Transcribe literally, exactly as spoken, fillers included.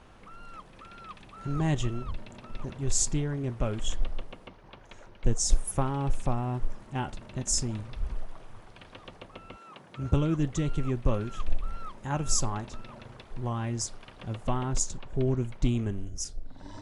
Imagine that you're steering a boat that's far, far out at sea. And below the deck of your boat, out of sight, lies a vast horde of demons.